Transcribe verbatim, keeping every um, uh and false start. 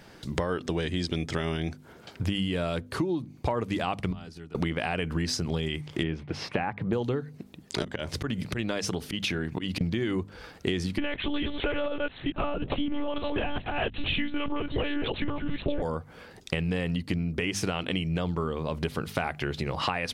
Bart, the way he's been throwing. The uh, cool part of the optimizer that we've added recently is the stack builder. Okay. It's a pretty pretty nice little feature. What you can do is you can actually set uh, uh, the team you want to add to choose the number of players, two, three, four, and then you can base it on any number of, of different factors. You know, highest